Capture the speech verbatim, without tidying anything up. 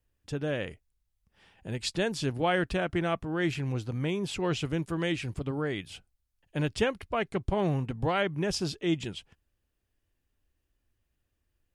today. An extensive wiretapping operation was the main source of information for the raids. An attempt by Capone to bribe Ness's agents